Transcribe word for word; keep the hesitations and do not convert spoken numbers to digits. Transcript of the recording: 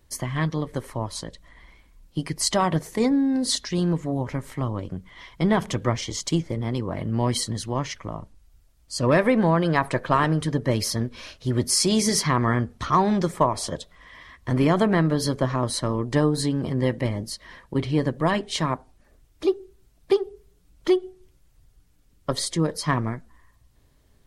the handle of the faucet, he could start a thin stream of water flowing, enough to brush his teeth in anyway and moisten his washcloth. So every morning after climbing to the basin, he would seize his hammer and pound the faucet, and the other members of the household, dozing in their beds, would hear the bright, sharp blink, blink, blink of Stuart's hammer